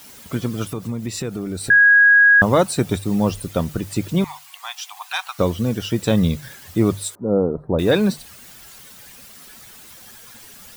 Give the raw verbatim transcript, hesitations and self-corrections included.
Потому что вот мы беседовали с инновацией, то есть вы можете там прийти к ним и понимать, что вот это должны решить они. И вот э, лояльность